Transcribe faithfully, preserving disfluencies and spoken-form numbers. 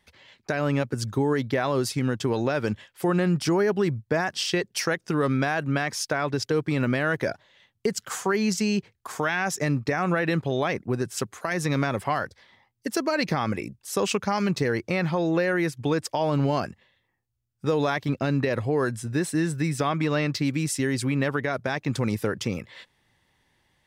dialing up its gory gallows humor to eleven for an enjoyably batshit trek through a Mad Max-style dystopian America. It's crazy, crass, and downright impolite with its surprising amount of heart. It's a buddy comedy, social commentary, and hilarious blitz all in one. Though lacking undead hordes, this is the Zombieland T V series we never got back in twenty thirteen.